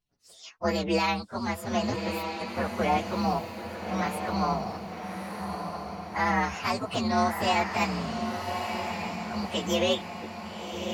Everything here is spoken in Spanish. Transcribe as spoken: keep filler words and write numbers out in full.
O de blanco, más o menos, pues, procurar como más como ah, algo que no sea tan como que lleve